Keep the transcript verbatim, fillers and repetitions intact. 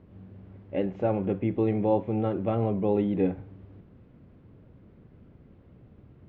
And some of the people involved were not vulnerable either.